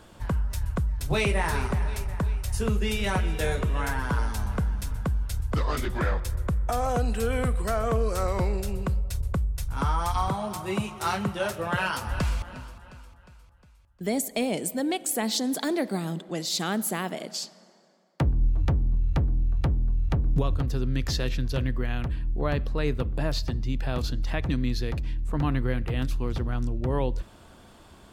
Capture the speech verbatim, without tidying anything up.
way down to the underground. The underground. Underground. Oh, the underground. This is the Mix Sessions Underground with Sean Savage. Welcome to the Mix Sessions Underground, where I play the best in deep house and techno music from underground dance floors around the world.